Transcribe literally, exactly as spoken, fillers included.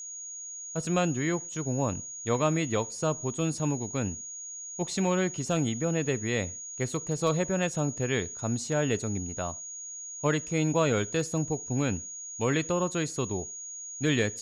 하지만 뉴욕주 공원 여가 및 역사 보존 사무국은 혹시 모를 기상 이변에 대비해 계속해서 해변의 상태를 감시할 예정입니다. 허리케인과 열대성 폭풍은 멀리 떨어져 있어도 늘 예측